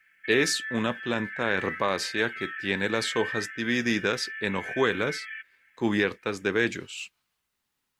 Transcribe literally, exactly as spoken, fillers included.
Es una planta herbácea que tiene las hojas divididas en hojuelas cubiertas de vellos.